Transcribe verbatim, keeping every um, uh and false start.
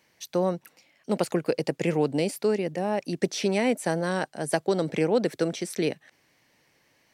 что, ну, поскольку это природная история, да, и подчиняется она законам природы в том числе.